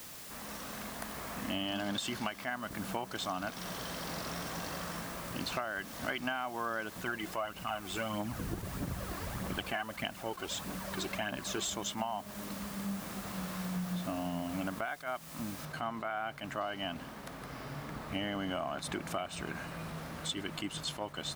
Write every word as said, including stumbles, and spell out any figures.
And I'm going to see if my camera can focus on it. It's hard. Right now we're at a thirty-five times zoom, but the camera can't focus because it can't, it's just so small. So I'm going to back up and come back and try again. Here we go. Let's do it faster. See if it keeps its focus.